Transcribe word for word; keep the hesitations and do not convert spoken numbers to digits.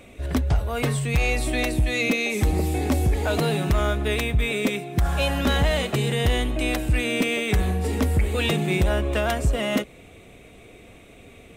I got you sweet, sweet, sweet. I got you my baby. In my head it ain't free. Will it be a